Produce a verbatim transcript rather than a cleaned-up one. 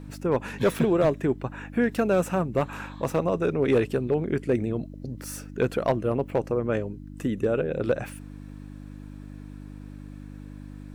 Det var. Jag förlorar alltihopa. Hur kan det ens hända? Och sen hade nog Erik en lång utläggning om odds. Jag tror aldrig han har pratat med mig om tidigare eller efter.